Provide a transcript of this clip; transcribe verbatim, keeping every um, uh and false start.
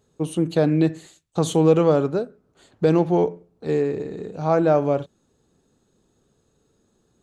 Olsun kendi tasoları vardı. Ben o po- e, hala var.